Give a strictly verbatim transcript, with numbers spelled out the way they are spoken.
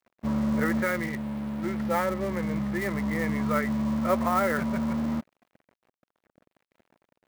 Every time you lose sight of him and then see him again, he's like up higher.